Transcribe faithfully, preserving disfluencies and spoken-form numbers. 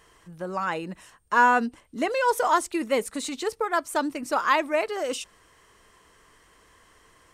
the line. Um, let me also ask you this, because she just brought up something. So I read a